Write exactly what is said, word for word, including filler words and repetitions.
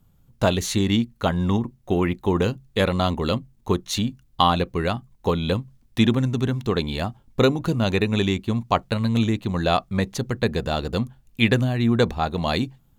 തലശ്ശേരി, കണ്ണൂർ, കോഴിക്കോട്, എറണാകുളം, കൊച്ചി, ആലപ്പുഴ, കൊല്ലം, തിരുവനന്തപുരം തുടങ്ങിയ പ്രമുഖ നഗരങ്ങളിലേക്കും പട്ടണങ്ങളിലേക്കുമുള്ള മെച്ചപ്പെട്ട ഗതാഗതം ഇടനാഴിയുടെ ഭാഗമായി